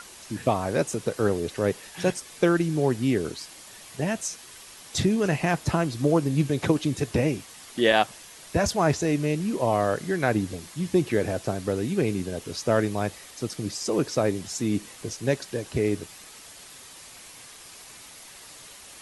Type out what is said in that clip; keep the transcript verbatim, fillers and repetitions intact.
sixty-five. That's at the earliest, right? So that's thirty more years. That's two and a half times more than you've been coaching today. Yeah. That's why I say, man, you are, you're not even, you think you're at halftime, brother. You ain't even at the starting line. So it's going to be so exciting to see this next decade